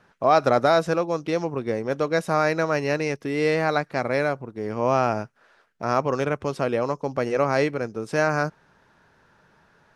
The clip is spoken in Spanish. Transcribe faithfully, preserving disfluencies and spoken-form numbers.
Joda, trata de hacerlo con tiempo porque a mí me toca esa vaina mañana y estoy es a las carreras porque, joda, ajá, por una irresponsabilidad de unos compañeros ahí, pero entonces, ajá.